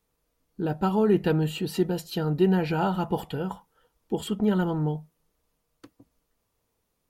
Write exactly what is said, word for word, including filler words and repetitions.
La parole est à Monsieur Sébastien Denaja, rapporteur, pour soutenir l'amendement.